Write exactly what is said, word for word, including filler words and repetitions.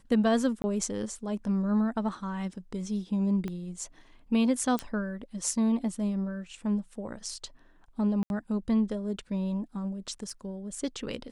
The buzz of voices, like the murmur of a hive of busy human bees, made itself heard as soon as they emerged from the forest on the more open village green on which the school was situated.